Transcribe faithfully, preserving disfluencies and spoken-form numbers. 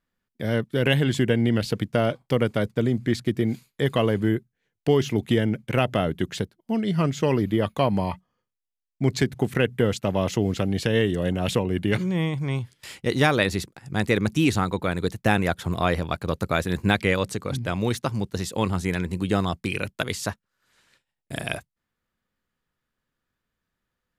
Ja rehellisyyden nimessä pitää todeta, että Limp Bizkitin eka levy pois lukien räpäytykset on ihan solidia kamaa. Mutta sitten kun Fred Durst avaa suunsa, niin se ei ole enää solidia. Niin, niin. Ja jälleen siis, mä en tiedä, mä tiisaan koko ajan, että tämän jakson aihe, vaikka totta kai se nyt näkee otsikoista ja muista, mutta siis onhan siinä nyt niin kuin jana piirrettävissä.